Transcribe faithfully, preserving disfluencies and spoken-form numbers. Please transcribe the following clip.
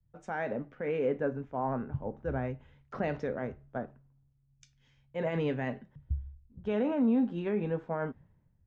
outside and pray it doesn't fall and hope that I clamped it right. But in any event, getting a new gi or uniform